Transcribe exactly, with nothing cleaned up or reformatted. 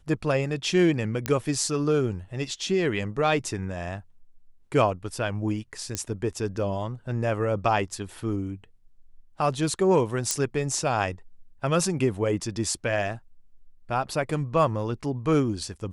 They're playing a tune in McGuffey's saloon, and it's cheery and bright in there. God, but I'm weak since the bitter dawn, and never a bite of food. I'll just go over and slip inside. I mustn't give way to despair. Perhaps I can bum a little booze if the